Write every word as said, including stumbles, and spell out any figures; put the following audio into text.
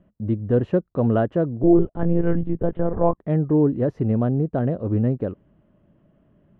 दिग्दर्शक कमलाच्या गोल आनी रणजीताच्या rock and role ह्या सिनेमांनी ताणें अभिनय केलो.